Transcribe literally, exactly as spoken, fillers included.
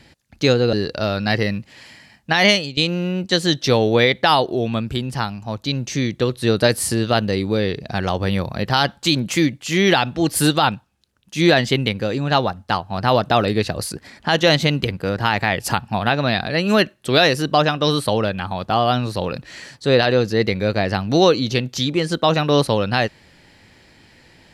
结果这个呃那天那天已经就是久违到我们平常哦进去都只有在吃饭的一位啊、呃、老朋友，哎，他进去居然不吃饭，居然先点歌，因为他晚到哦，他晚到了一个小时，他居然先点歌，他还开始唱哦，他根本因为主要也是包厢都是熟人呐，吼，搭档是熟人，所以他就直接点歌开始唱。不过以前即便是包厢都是熟人，他也